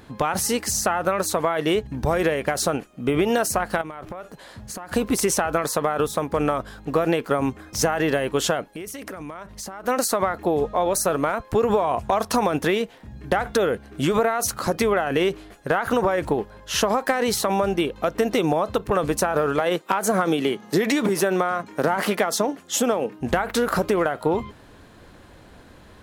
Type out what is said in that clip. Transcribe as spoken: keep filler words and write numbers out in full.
वार्षिक साधारण सभा अहिले भइरहेका छन्। विभिन्न शाखा मार्फत शाखैपछि साधारण सभाहरू सम्पन्न गर्ने क्रम जारी रहेको छ। यसै क्रममा साधारण सभाको अवसरमा पूर्व अर्थमन्त्री डाक्टर युवराज खतिवड़ाले राख्नु भएको सहकारी सम्बन्धी अत्यन्तै महत्त्वपूर्ण विचारहरूलाई आज हामीले रेडियो भिजनमा राखेका छौँ। सुनौ डाक्टर खतिवड़ाको।